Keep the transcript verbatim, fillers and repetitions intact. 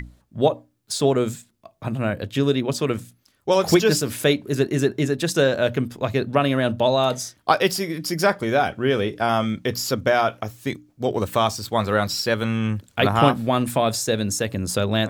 what sort of, I don't know, agility, what sort of well, it's quickness just, of feet? Is it is it is it just a, a like a running around bollards? Uh, it's it's exactly that, really. Um, it's about, I think, what were the fastest ones? Around seven and a half? eight point one five seven seconds. So Lance